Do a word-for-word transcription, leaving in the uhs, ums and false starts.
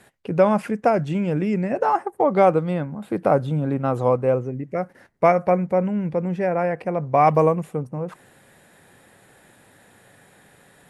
que dá uma fritadinha ali, né? Dá uma refogada mesmo, uma fritadinha ali nas rodelas ali, pra, pra, pra, pra não, pra não gerar aquela baba lá no frango, senão vai